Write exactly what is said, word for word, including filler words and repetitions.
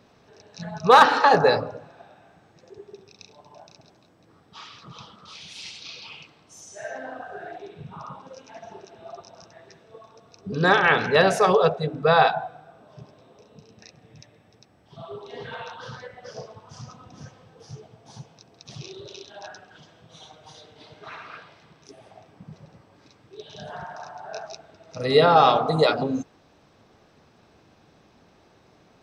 ما هذا؟ نعم ينصح أطباء. رياضية